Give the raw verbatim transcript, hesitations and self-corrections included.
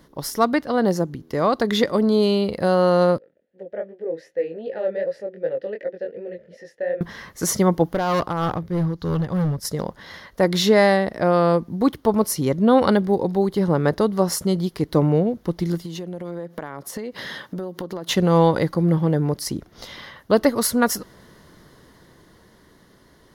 oslabit, ale nezabít, jo? Takže oni uh, opravdu budou stejný, ale my je oslabíme natolik, aby ten imunitní systém se s nima popral a aby ho to neonemocnilo. Takže uh, buď pomocí jednou, anebo obou těchto metod vlastně díky tomu, po této Jennerové práci, bylo potlačeno jako mnoho nemocí. V letech osmnáct